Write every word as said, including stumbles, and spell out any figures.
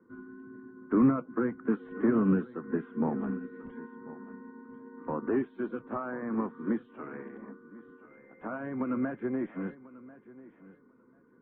Do not break the stillness of this moment, for this is a time of mystery, a time when imagination is